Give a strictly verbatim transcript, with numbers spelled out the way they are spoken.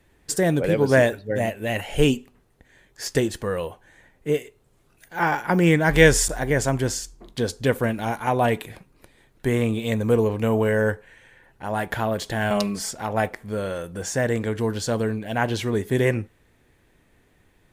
understand the but people that, that, that hate Statesboro. It, I, I mean, I guess I guess I'm just just different. I, I like being in the middle of nowhere. I like college towns. I like the the setting of Georgia Southern, and I just really fit in.